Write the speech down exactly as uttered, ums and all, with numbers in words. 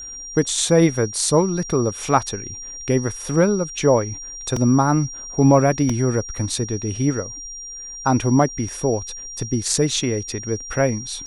which savoured so little of flattery, gave a thrill of joy to the man whom already Europe considered a hero, and who might be thought to be satiated with praise.